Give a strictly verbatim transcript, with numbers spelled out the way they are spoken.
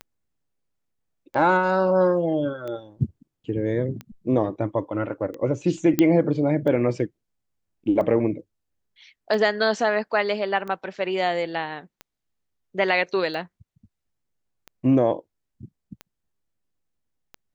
Ah, quiero ver. No, tampoco, no recuerdo. O sea, sí sé quién es el personaje, pero no sé la pregunta. O sea, no sabes cuál es el arma preferida de la, de la Gatúbela. No,